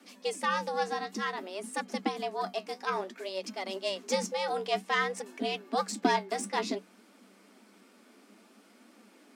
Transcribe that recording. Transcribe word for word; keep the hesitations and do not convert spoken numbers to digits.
कि साल दो हज़ार अठारह में सबसे पहले वो एक अकाउंट क्रिएट करेंगे जिसमें उनके फैंस ग्रेट बुक्स पर डिस्कशन